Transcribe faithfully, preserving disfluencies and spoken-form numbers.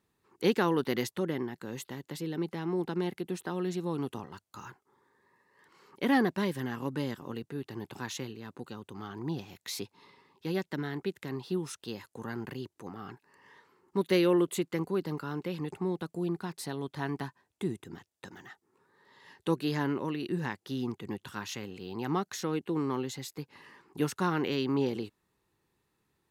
Eikä ollut edes todennäköistä, että sillä mitään muuta merkitystä olisi voinut ollakaan. Eräänä päivänä Robert oli pyytänyt Rachelia pukeutumaan mieheksi ja jättämään pitkän hiuskiehkuran riippumaan, mutta ei ollut sitten kuitenkaan tehnyt muuta kuin katsellut häntä tyytymättömänä. Toki hän oli yhä kiintynyt Racheliin ja maksoi tunnollisesti, joskaan ei mieli